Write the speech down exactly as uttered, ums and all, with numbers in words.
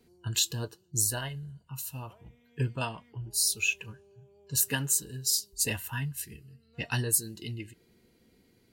anstatt seine Erfahrung über uns zu stülpen. Das Ganze ist sehr feinfühlig. Wir alle sind individuell.